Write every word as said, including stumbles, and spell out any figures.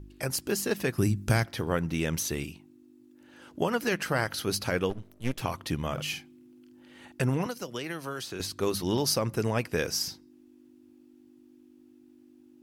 and specifically back to Run D M C. One of their tracks was titled You Talk Too Much, and one of the later verses goes a little something like this.